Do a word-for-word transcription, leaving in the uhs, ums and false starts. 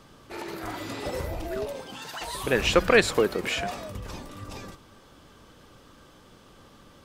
Блин, что происходит вообще?